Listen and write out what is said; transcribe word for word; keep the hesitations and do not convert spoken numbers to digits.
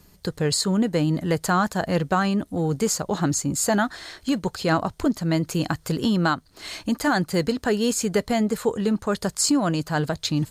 tu persuni bejn l-età ta' erbgħin u disa' u ħamsin sena jibbukjaw appuntamenti għat-tilqima. Intant bil-pajjiż jiddependi fuq l-importazzjoni tal-vaċċin